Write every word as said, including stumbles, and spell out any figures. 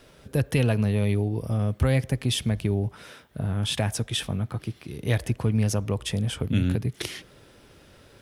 De tényleg nagyon jó projektek is, meg jó srácok is vannak, akik értik, hogy mi az a blockchain és hogy mm. működik.